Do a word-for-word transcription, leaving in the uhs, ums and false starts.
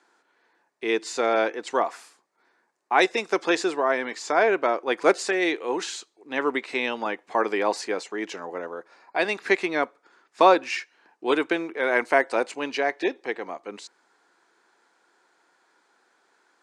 it's uh, it's rough. I think the places where I am excited about, like, let's say Osh never became, like, part of the L C S region or whatever. I think picking up Fudge would have been, in fact, that's when Jack did pick him up. And